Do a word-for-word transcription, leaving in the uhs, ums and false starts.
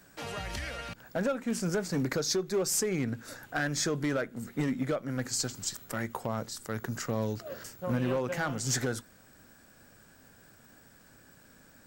Right here. Angelica Houston's interesting because she'll do a scene and she'll be like, you, you got me in my consistent. She's very quiet, she's very controlled, and then you roll the cameras and she goes.